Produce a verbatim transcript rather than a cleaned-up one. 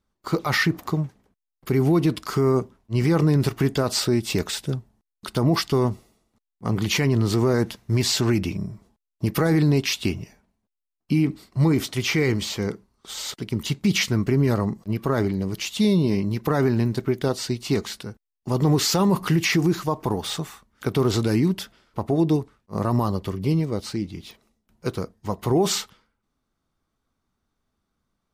к ошибкам, приводит к неверной интерпретации текста, к тому, что англичане называют misreading, неправильное чтение. И мы встречаемся с таким типичным примером неправильного чтения, неправильной интерпретации текста в одном из самых ключевых вопросов, которые задают по поводу романа Тургенева «Отцы и дети». Это вопрос